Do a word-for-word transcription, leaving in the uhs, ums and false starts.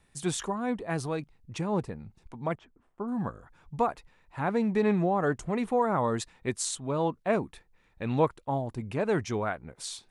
It's described as like gelatin, but much firmer. But having been in water twenty-four hours, it swelled out and looked altogether gelatinous.